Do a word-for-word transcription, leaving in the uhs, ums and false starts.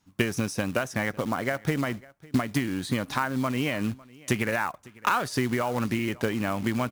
business and investing. I gotta put my, I gotta pay my my dues, you know, time and money in to get it out. Obviously, we all want to be at the, you know, we want